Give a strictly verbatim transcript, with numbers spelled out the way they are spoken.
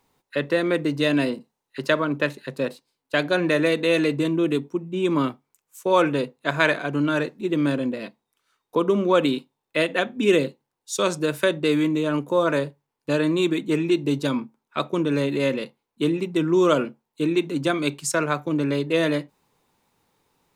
e temedde jeenayi e capanɗe tati e tati caggal nde leyɗele dendude puɗɗima folde e hare adunare ɗiɗimere nde ko ɗum waɗi e ɗaɓɓire sosde fedde windiyankore daraniɓe ƴellidde jam hakkunde leyɗele ƴellidde luural ƴellidde jam e kisal hakkunde leyɗele